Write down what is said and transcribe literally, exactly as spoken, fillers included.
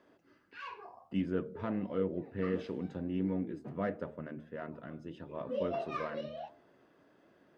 Diese paneuropäische Unternehmung ist weit davon entfernt, ein sicherer Erfolg zu sein.